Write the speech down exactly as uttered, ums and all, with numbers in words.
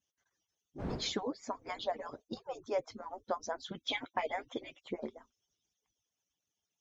Michaud s'engage alors immédiatement dans un soutien à l'intellectuel.